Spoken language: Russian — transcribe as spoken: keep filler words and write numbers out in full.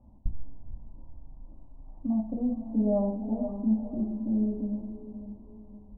смотреть сериал кухня все серии.